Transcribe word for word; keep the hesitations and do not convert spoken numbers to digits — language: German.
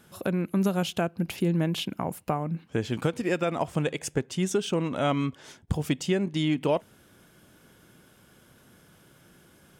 in unserer Stadt mit vielen Menschen aufbauen. Sehr schön. Könntet ihr dann auch von der Expertise schon ähm, profitieren, die dort